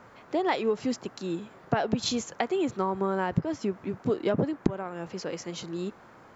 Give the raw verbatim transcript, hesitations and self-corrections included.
then like it will feel sticky but which is I think is normal lah because you you put you're putting product on your face what essentially